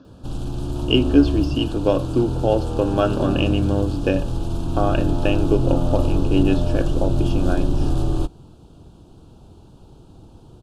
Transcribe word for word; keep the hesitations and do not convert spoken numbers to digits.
Acres receive about two calls per month on animals that are entangled or caught in cages, traps or fishing lines.